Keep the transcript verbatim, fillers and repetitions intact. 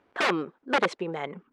Come, let us be men.